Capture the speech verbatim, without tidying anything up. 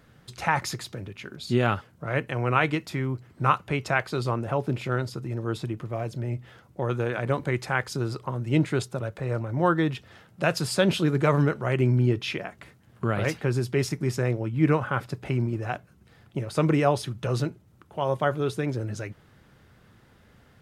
tax expenditures. Yeah. Right? And when I get to not pay taxes on the health insurance that the university provides me, or the I don't pay taxes on the interest that I pay on my mortgage, that's essentially the government writing me a check. Right. Because right? it's basically saying, well, you don't have to pay me that. You know, somebody else who doesn't qualify for those things and is like